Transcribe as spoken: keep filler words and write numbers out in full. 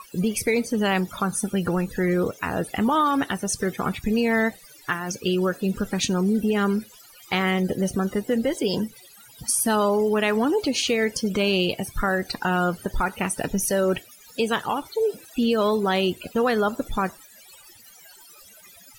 the experiences that I'm constantly going through as a mom, as a spiritual entrepreneur, as a working professional medium, and this month has been busy. So what I wanted to share today as part of the podcast episode is I often feel like, though I love the pod,